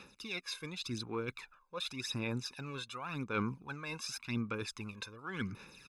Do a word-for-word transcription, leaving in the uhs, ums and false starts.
T X finished his work, washed his hands, and was drying them when Mansus came bursting into the room.